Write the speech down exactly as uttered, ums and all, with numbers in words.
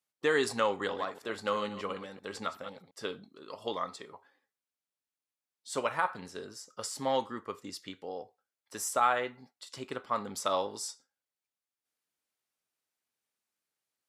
there is no real life. There's no enjoyment. There's nothing to hold on to. So what happens is a small group of these people decide to take it upon themselves